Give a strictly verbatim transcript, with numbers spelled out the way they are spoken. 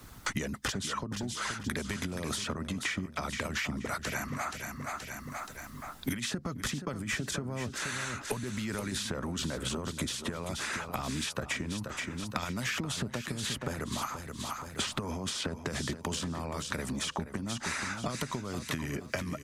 Jen přes chodbu, kde bydlel s rodiči a dalším bratrem. Když se pak případ vyšetřoval, odebíraly se různé vzorky z těla a místa činu a našlo se také sperma. Z toho se tehdy poznala krevní skupina a takové ty em